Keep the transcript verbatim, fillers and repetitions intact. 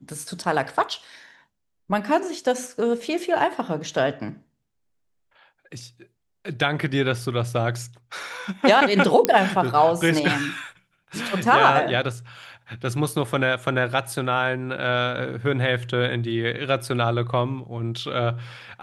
das ist totaler Quatsch. Man kann sich das äh, viel, viel einfacher gestalten. Ich danke dir, dass du das sagst. Ja, den Druck einfach rausnehmen. Total. Ja, ja, das, das muss nur von der, von der rationalen äh, Hirnhälfte in die irrationale kommen. Und äh,